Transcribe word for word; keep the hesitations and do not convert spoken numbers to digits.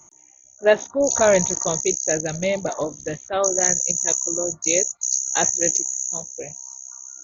The school currently competes as a member of the Southern Intercollegiate Athletic Conference.